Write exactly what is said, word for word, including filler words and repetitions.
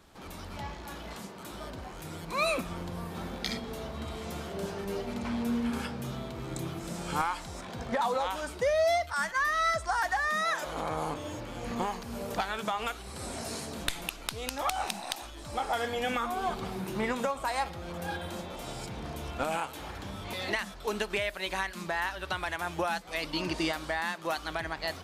Mm. Hah? Ya Allah, Hah? Gusti, panas lah ada. Uh, panas banget. Minum. Mak ada minum mau? Minum dong sayang. Uh. Nah, untuk biaya pernikahan Mbak, untuk nambah-nambah buat wedding gitu ya Mbak, buat nambah-nambah